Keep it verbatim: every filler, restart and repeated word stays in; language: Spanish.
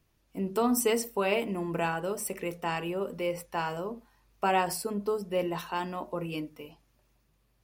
Entonces fue nombrado secretario de Estado para Asuntos del Lejano Oriente.